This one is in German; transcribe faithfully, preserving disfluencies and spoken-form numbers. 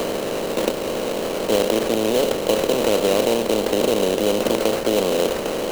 Er definiert, was unter Werbung in Telemedien zu verstehen ist.